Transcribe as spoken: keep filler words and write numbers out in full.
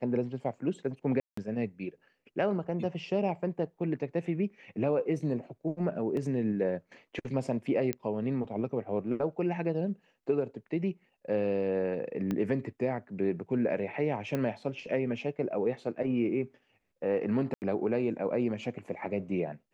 المكان ده لازم تدفع فلوس، لازم تكون مجهز ميزانيه كبيره. لو المكان ده في الشارع فانت كل اللي تكتفي بيه اللي هو اذن الحكومه او اذن ال- تشوف مثلا في اي قوانين متعلقه بالحوار. لو كل حاجه تمام تقدر تبتدي آه الايفنت بتاعك ب- بكل اريحيه، عشان ما يحصلش اي مشاكل او يحصل اي ايه، آه المنتج لو قليل او اي مشاكل في الحاجات دي يعني.